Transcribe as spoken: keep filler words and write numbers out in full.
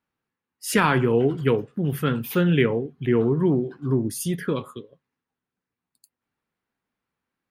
下游有部分分流流入鲁希特河。